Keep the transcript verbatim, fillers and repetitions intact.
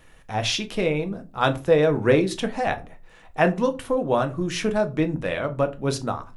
As she came, Anthea raised her head, and looked for one who should have been there but was not.